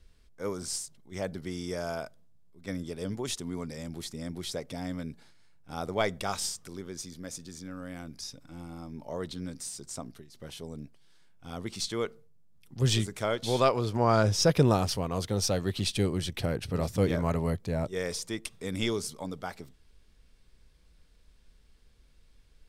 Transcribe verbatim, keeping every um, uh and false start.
it was we had to be uh, we're going to get ambushed, and we wanted to ambush the ambush that game. And uh, the way Gus delivers his messages in and around um, Origin, it's it's something pretty special. And uh, Ricky Stewart was, was the coach. Well, that was my second last one. I was going to say Ricky Stewart was your coach, but I thought yeah. you might have worked out. Yeah, Stick, and he was on the back of